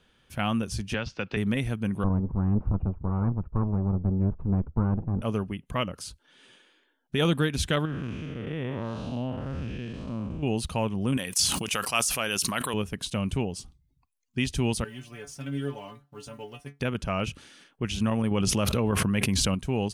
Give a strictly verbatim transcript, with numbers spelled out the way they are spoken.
found that suggests that they may have been growing grains such as rye, which probably would have been used to make bread and other wheat products. The other great discovery tools called lunates, which are classified as microlithic stone tools. These tools are usually a centimeter long, resemble lithic debitage, which is normally what is left over from making stone tools,